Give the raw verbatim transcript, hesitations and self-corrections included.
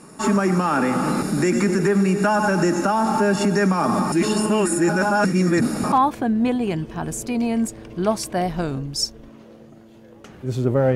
și mai mare decât demnitatea de tată și de mamă. Half a million Palestinians lost their homes. This is a very